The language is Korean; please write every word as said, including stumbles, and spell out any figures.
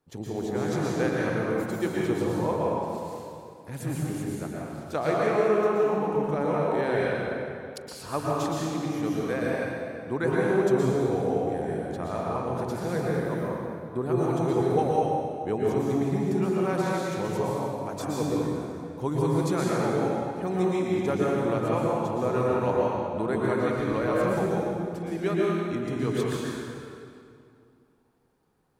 정성호 씨가 하시는데 드디어 보셔서 했으면 좋겠습니다. 자, 아이디어를 한번 볼까요? 예. 사구칠칠님이 주셨는데 노래 한 곡을 정해놓고 예. 자, 한번 같이 생각해보세요. 노래 한 곡을 정해놓고 명수님이 힌트를 하나씩 줘서 맞히는 겁니다. 거기서 끝이 아니고 형님이 무작위로 골라서 전화를 걸어 노래까지 불러야 성공. 틀리면 인터뷰 없이